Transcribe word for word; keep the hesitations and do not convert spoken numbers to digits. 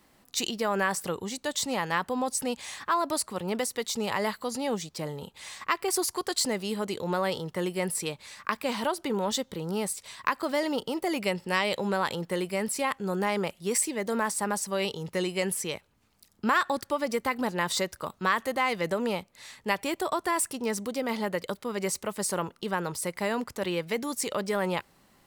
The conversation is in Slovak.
Či ide o nástroj užitočný a nápomocný, alebo skôr nebezpečný a ľahko zneužiteľný. Aké sú skutočné výhody umelej inteligencie? Aké hrozby môže priniesť? Ako veľmi inteligentná je umelá inteligencia, no najmä je si vedomá sama svojej inteligencie? Má odpovede takmer na všetko. Má teda aj vedomie? Na tieto otázky dnes budeme hľadať odpovede s profesorom Ivanom Sekajom, ktorý je vedúci oddelenia